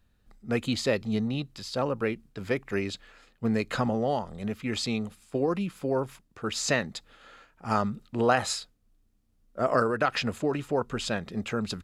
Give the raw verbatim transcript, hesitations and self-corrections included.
Like he said, you need to celebrate the victories when they come along. And if you're seeing forty-four percent um, less, uh, or a reduction of forty-four percent in terms of